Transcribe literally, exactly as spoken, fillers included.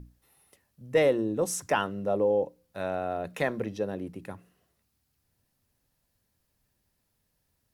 dello scandalo eh, Cambridge Analytica.